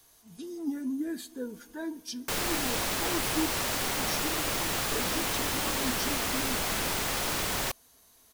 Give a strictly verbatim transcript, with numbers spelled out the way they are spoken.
Winien jestem w ten czy inny sposób święte życie małej dziewczynki.